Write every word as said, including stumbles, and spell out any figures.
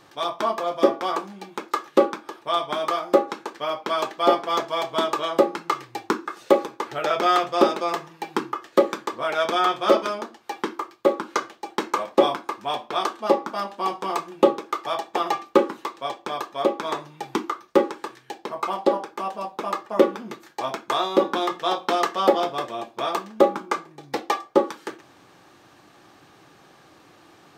ba ba ba ba bum, ba ba ba ba ba ba ba ba ba bum, ba ba ba bum, ba ba ba bum, ba ba ba ba ba ba ba bum, ba ba ba ba ba bum, ba ba ba ba ba ba bum, ba ba ba ba ba ba ba ba bum.